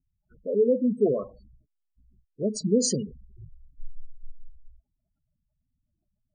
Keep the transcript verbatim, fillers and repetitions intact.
That's what we're looking for. What's missing?